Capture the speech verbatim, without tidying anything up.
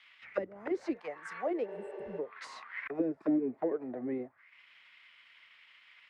but Michigan's winning. This is important to me.